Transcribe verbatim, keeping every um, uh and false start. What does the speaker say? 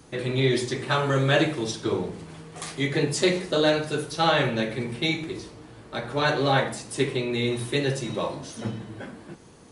They can use to Canberra Medical School. You can tick the length of time they can keep it. I quite liked ticking the infinity box.